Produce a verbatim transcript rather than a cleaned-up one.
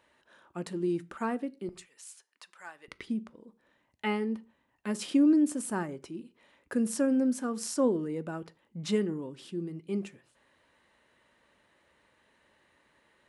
are to leave private interests to private people, and, as human society, concern themselves solely about general human interests.